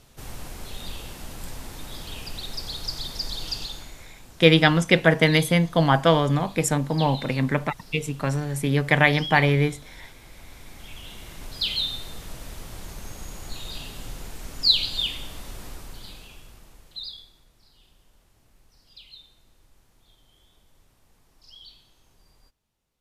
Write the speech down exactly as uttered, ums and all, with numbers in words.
Que digamos que pertenecen como a todos, ¿no? Que son como, por ejemplo, parques y cosas así, o que rayen paredes.